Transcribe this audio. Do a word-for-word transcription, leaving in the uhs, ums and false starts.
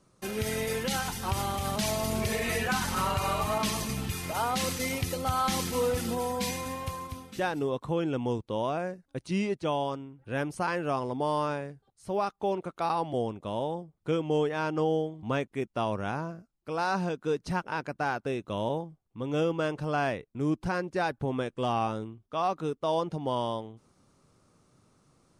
Mira ao, mira ao, tao đi cloud vui mô. Cha nụ khôi là một tuổi, ở chi tròn, rèm sai ròng là môi, xóa con ca cao mồn cổ, cơ môi a nông, mày kì tàu ra, cá hơi cơ chắc a cà tạ tươi cổ, mà ngơ mang khá lại, nụ than chạy phô mẹ lòng, có cứ tôn thầm mong.